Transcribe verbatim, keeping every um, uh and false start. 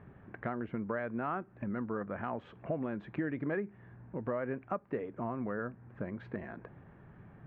Congressman Brad Knott, a member of the House Homeland Security Committee, will provide an update on where things stand.